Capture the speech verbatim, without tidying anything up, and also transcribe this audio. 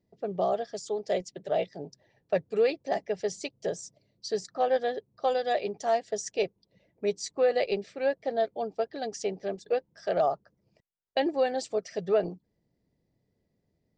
openbare gesondheidsbedreiging wat broeiplekke vir siektes soos cholera, cholera en tyfus skep, met skole en vroeë kinderontwikkelingssentrums ook geraak. Inwoners word gedwing